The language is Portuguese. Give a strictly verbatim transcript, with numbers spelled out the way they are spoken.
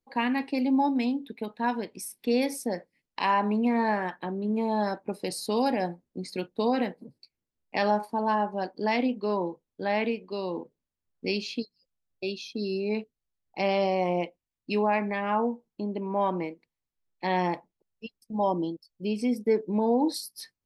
Focar naquele momento que eu estava esqueça a minha a minha professora, instrutora, ela falava: "Let it go, let it go, deixe deixe ir, eh, you are now in the moment, uh, this moment, this is the most